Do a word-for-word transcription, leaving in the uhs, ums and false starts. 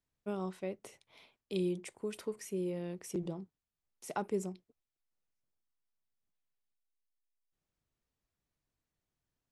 Ouais, en fait. Et du coup, je trouve que c'est euh, que c'est bien. C'est apaisant.